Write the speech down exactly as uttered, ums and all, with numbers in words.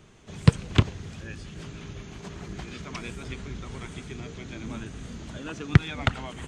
Esta maleta siempre está por aquí, que no después tenemos maleta. Ahí la segunda ya arrancaba bien.